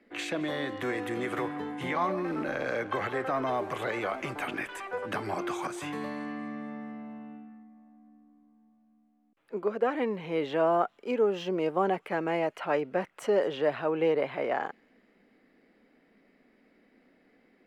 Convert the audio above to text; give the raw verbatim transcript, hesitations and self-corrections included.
شمع دوی دونی رو یان گهلیدانا برای اینترنت دما دخوازی. گهدارن هجا ایرو جمیوان کمای تایبت جهولی ره هیا.